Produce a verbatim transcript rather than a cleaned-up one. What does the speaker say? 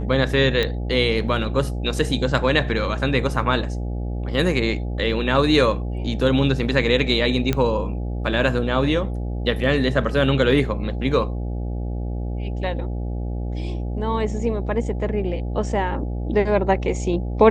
Pueden hacer, eh, bueno, cos- no sé si cosas buenas, pero bastante cosas malas. Imagínate que eh, un audio y todo el mundo se empieza a creer que alguien dijo palabras de un audio y al final esa persona nunca lo dijo. ¿Me explico? Sí, claro. No, eso sí me parece terrible. O sea, de verdad que sí. Por